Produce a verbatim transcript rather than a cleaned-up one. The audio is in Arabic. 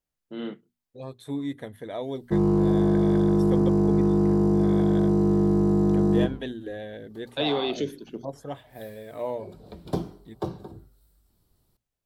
امم. طه دسوقي كان في الأول كان آه، ستاند اب كوميدي، كان آه، كان بيعمل آه، ايوه ايوه، بيطلع في شفته شفته. مسرح اه آه،